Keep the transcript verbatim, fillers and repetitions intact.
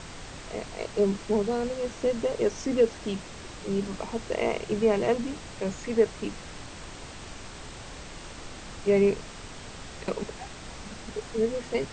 آآ موضوع إن أنا أنام يا سِياد ده يا تصيب يا تخيب، يعني بابقى حاطة آآ إيدي على قلبي يا تصيب يا تخيب. يعني بس لازم